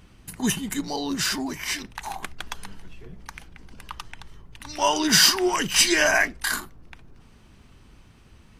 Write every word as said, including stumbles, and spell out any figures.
Вкусненький малышочек. Малышочек.